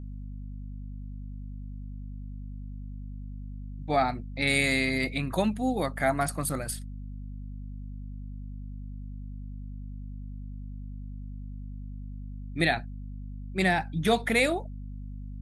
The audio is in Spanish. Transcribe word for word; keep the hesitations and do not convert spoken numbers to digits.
Buah, eh, ¿en compu o acá más consolas? Mira, mira, yo creo.